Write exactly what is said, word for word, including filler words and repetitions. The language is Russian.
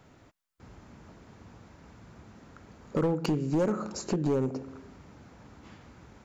руки вверх студент